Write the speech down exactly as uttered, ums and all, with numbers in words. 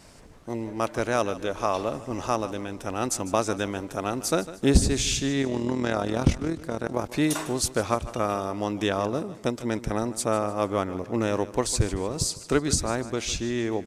în materială de hală, în hală de mentenanță, în bază de mentenanță. Este și un nume a Iașiului care va fi pus pe harta mondială pentru mentenanța avioanelor. Un aeroport serios trebuie să aibă și o